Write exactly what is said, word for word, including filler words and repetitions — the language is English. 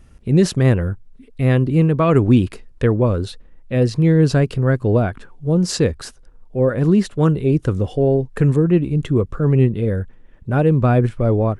In this manner, and in about a week, there was, as near as I can recollect, one-sixth, or at least one-eighth of the whole converted into a permanent air, not imbibed by water.